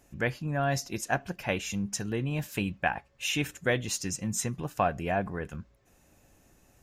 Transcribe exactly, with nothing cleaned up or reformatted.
recognized its application to linear feedback shift registers and simplified the algorithm.